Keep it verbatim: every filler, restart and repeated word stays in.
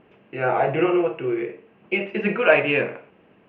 Yeah, I do not know what to. It's it's a good idea.